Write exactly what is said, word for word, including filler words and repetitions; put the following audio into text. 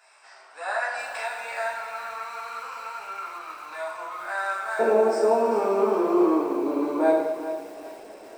ثم